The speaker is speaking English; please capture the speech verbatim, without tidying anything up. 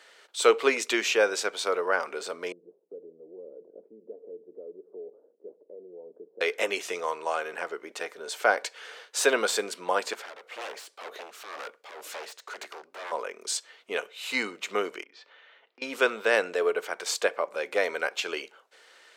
So please do share this episode around as a means of spreading the word. A few decades ago, before just anyone could say anything online and have it be taken as fact, CinemaSins might have had a place poking fun at pole-faced critical darlings, you know, huge movies. Even then, they would have had to step up their game and actually